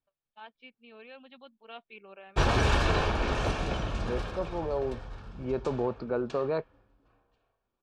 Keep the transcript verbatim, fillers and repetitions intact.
बातचीत नहीं हो रही और मुझे बहुत बुरा फील हो रहा है। मैं ब्रेकअप हो गया वो? ये तो बहुत गलत हो गया।